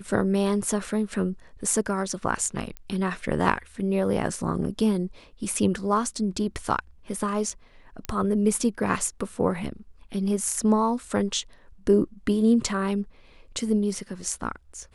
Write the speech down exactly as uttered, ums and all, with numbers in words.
for a man suffering from the cigars of last night, and after that, for nearly as long again, he seemed lost in deep thought, his eyes upon the misty grass before him, and his small French boot beating time to the music of his thoughts.